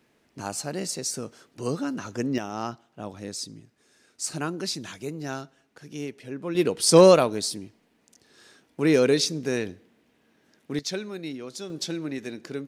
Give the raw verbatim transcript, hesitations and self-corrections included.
나사렛에서 뭐가 나겠냐라고 하였습니다. 선한 것이 나겠냐? 그게 별 볼 일 없어 라고 했습니다. 우리 어르신들, 우리 젊은이, 요즘 젊은이들은 그런